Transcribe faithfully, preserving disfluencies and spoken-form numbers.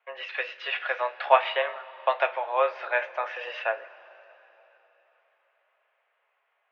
Le dispositif présente trois films. Pantapon Rose reste insaisissable.